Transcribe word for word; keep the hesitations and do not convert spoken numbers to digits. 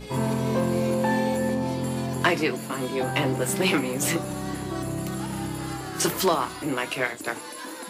I do find you endlessly amusing. It's a flaw in my character.